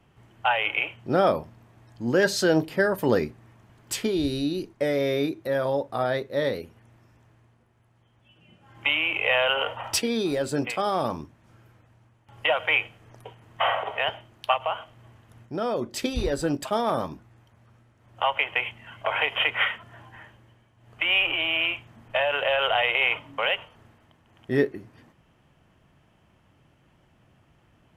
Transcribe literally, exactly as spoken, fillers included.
I. No. Listen carefully. T A L I A. B L. T as in Tom. Yeah, P. Yeah, Papa? No, T as in Tom. Okay, T. All right, T. T E L L I A, correct? Yeah.